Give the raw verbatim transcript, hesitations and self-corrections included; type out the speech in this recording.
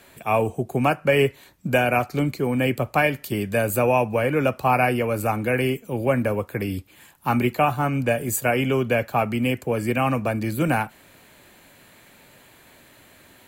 او حکومت به د راتلونکي اونۍ په پایل کې د ځواب ویلو لپاره یو ځانګړی غونډه وکړي. امریکا هم د اسرایلو د کابینې په وزیرانو بندیزونه